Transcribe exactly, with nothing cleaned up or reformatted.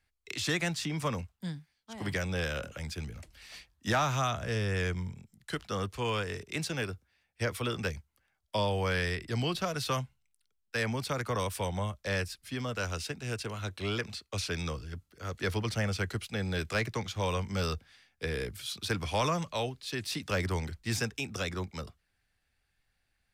cirka en time for nu, mm. skulle vi gerne øh, ringe til en vinder. Jeg har øh, købt noget på øh, internettet her forleden dag, og øh, jeg modtager det så, da jeg modtager det godt op for mig, at firmaet, der har sendt det her til mig, har glemt at sende noget. Jeg, har, jeg er fodboldtræner, så jeg har købt sådan en øh, drikkedunksholder med øh, selve holderen og til ti drikkedunke. De har sendt en drikkedunk med.